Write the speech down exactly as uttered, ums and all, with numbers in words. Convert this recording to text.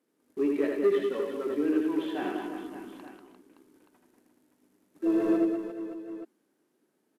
we get this sort of a beautiful sound.